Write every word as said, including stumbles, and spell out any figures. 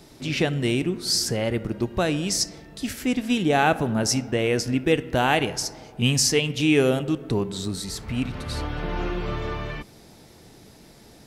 de Janeiro, cérebro do país, que fervilhavam as ideias libertárias, incendiando todos os espíritos.